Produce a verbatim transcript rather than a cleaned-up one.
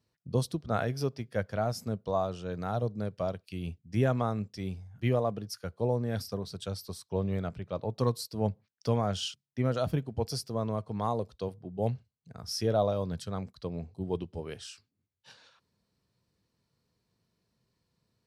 Dostupná exotika, krásne pláže, národné parky, diamanty, bývalá britská kolónia, s ktorou sa často skloňuje napríklad otroctvo. Tomáš, ty máš Afriku pocestovanú ako málo kto v Bubo. A Sierra Leone, čo nám k tomu k úvodu povieš?